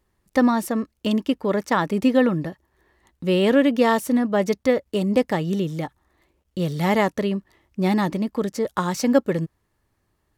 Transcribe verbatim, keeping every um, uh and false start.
അടുത്ത മാസം എനിക്ക് കുറച്ച് അതിഥികളുണ്ട്. വേറൊരു ഗ്യാസിന് ബജറ്റ് എൻറെ കൈയിൽ ഇല്ല, എല്ലാ രാത്രിയും ഞാൻ അതിനെക്കുറിച്ച് ആശങ്കപ്പെടുന്നു.